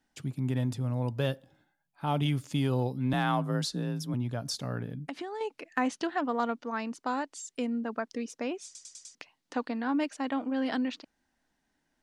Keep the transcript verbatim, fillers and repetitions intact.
which we can get into in a little bit. How do you feel now versus when you got started? I feel like I still have a lot of blind spots in the Web three space. Tokenomics, I don't really understand